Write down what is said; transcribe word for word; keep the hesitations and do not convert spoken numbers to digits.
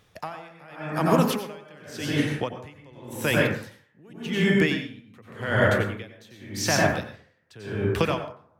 I, I'm going to throw it out there to see what people think. Would you be prepared when you get to seventy to put up